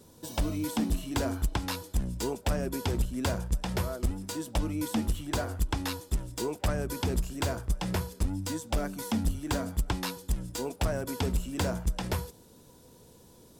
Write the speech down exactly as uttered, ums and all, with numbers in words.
booty is a killer. Won't fire be tequila. This booty is a killer. Won't fire be tequila. This back is a killer. Won't fire be tequila.